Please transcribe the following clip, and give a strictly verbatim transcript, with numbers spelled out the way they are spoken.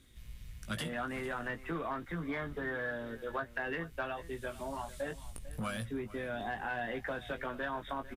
OK. Et on est, on a tout, on tout vient de, de West Allis, dans l'Ordre des Vermont, en fait. Ouais. On a tout été à, à école secondaire ensemble, puis